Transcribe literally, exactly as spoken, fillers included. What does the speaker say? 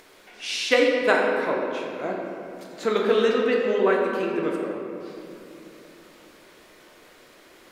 shape that culture to look a little bit more like the kingdom of God.